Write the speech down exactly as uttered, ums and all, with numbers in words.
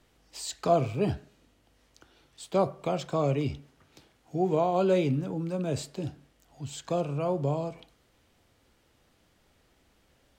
Skarre. Stakkars Kari. Hun var alene om det meste. Hun skarra og bar.